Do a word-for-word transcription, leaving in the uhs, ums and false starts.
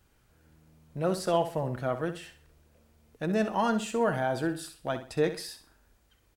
no cell phone coverage, and then onshore hazards like ticks,